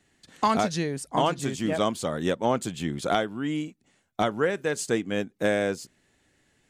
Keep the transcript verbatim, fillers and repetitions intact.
On to I, Jews. On, on to Jews. Jews. Yep. I'm sorry. Yep. On to Jews. I read I read that statement as